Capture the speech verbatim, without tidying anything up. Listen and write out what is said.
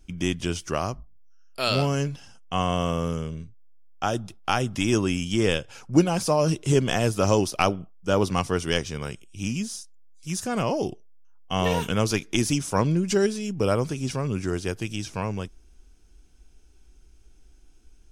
did just drop uh, one. Um, I ideally, yeah. When I saw him as the host, I that was my first reaction. Like he's he's kind of old. Um, yeah. And I was like, is he from New Jersey? But I don't think he's from New Jersey. I think he's from like